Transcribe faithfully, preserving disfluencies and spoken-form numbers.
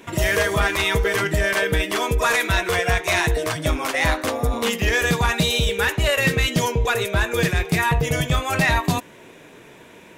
Diere wani obero diere menyom kware Manuela ke atino nyomole ako. Diere wani man diere menyom kware Manuela ke atino nyomole ako.